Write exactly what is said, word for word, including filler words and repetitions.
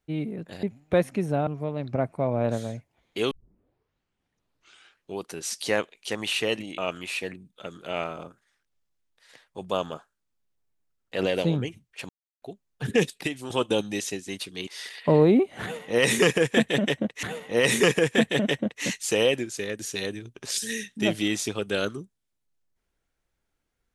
E eu tive que pesquisar, não vou lembrar qual era, velho. Eu outras que a que a Michelle, a Michelle a, a Obama, ela era Sim. homem? Chama- Teve um rodando desse recentemente. Oi? É. É. Sério, sério, sério. Não. Teve esse rodando.